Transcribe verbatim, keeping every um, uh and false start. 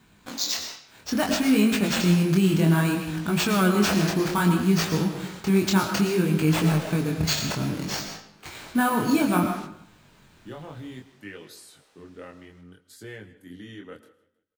So that's really interesting indeed, and I, I'm sure our listeners will find it useful to reach out to you in case they have further questions on this. Now, Eva. Jag har hittills under min sent i livet